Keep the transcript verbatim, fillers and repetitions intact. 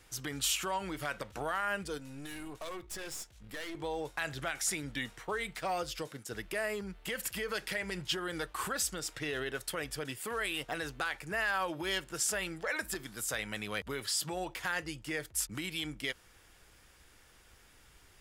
It's been strong. We've had the brand new Otis, Gable, and Maxime Dupri cards drop into the game. Gift Giver came in during the Christmas period of twenty twenty-three and is back now with the same, relatively the same anyway, with small candy gifts, medium gifts,